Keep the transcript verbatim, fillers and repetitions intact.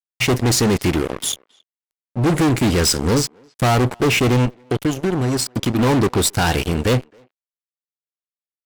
işletmesini diliyoruz. Bugünkü yazımız, Faruk Beşer'in otuz bir Mayıs iki bin on dokuz tarihinde